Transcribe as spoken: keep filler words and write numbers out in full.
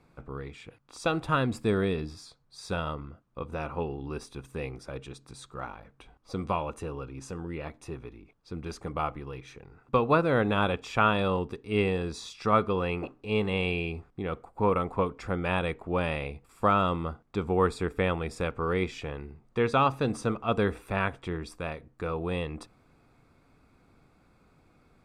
separation. Sometimes there is some of that whole list of things I just described. Some volatility, some reactivity, some discombobulation. But whether or not a child is struggling in a, you know, quote unquote traumatic way from divorce or family separation, there's often some other factors that go into